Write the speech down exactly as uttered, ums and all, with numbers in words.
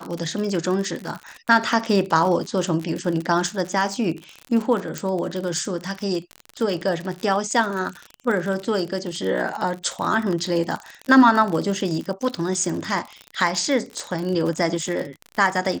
我的生命就终止的。那它可以把我做成，比如说你刚刚说的家具，又或者说我这个树，它可以做一个什么雕像啊，或者说做一个就是呃床啊什么之类的。那么呢，我就是一个不同的形态，还是存留在就是大家的一